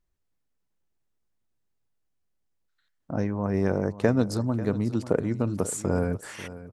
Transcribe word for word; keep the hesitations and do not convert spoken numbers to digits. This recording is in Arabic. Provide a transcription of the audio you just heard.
ايوه، هي كانت زمن جميل تقريبا، بس